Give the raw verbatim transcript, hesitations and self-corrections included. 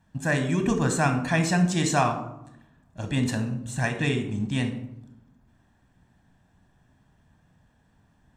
在 YouTube 上开箱介绍，而变成排队名店。